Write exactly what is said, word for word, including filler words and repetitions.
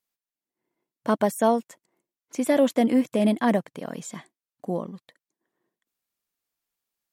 Papa Salt, sisarusten yhteinen adoptioisä, kuollut.